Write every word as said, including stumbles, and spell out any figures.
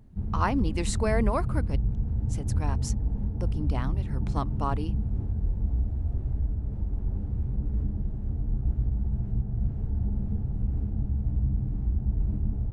I'm neither square nor crooked, said Scraps, looking down at her plump body.